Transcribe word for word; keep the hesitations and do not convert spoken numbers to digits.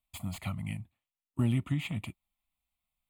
listeners coming in. Really appreciate it.